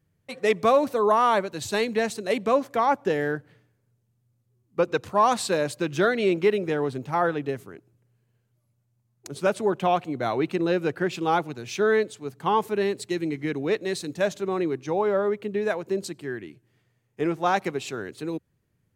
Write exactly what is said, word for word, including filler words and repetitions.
They both arrive at the same destination. They both got there, but the process, the journey in getting there was entirely different. And so that's what we're talking about. We can live the Christian life with assurance, with confidence, giving a good witness and testimony with joy, or we can do that with insecurity and with lack of assurance. And